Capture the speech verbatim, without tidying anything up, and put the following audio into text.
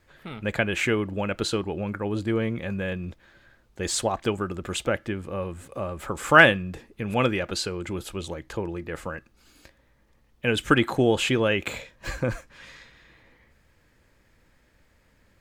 Hmm. They kind of showed one episode what one girl was doing, and then they swapped over to the perspective of, of her friend in one of the episodes, which was like totally different. And it was pretty cool. She like...